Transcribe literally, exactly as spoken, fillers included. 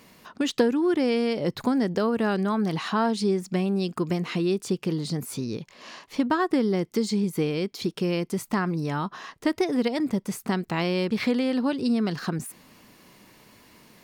مش ضروري تكون الدورة نوع من الحاجز بينك وبين حياتك الجنسية. في بعض التجهيزات فيك تستعمليها تتقدر أنت تستمتعي بخلال هول الأيام الخمس.